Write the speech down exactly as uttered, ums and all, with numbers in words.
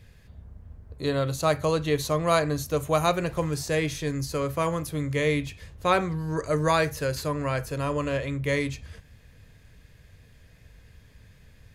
you know, the psychology of songwriting and stuff. We're having a conversation, so if I want to engage, if I'm a writer, songwriter, and I want to engage